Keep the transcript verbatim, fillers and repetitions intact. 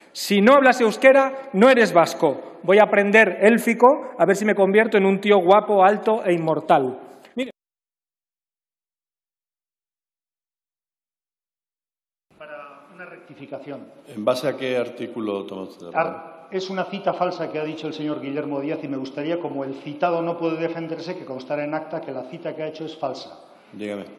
Si no hablas euskera, no eres vasco. Voy a aprender élfico, a ver si me convierto en un tío guapo, alto e inmortal. Mire. Para una rectificación. ¿En base a qué artículo toma usted la palabra? Es una cita falsa que ha dicho el señor Guillermo Díaz y me gustaría, como el citado no puede defenderse, que constara en acta que la cita que ha hecho es falsa. Dígame.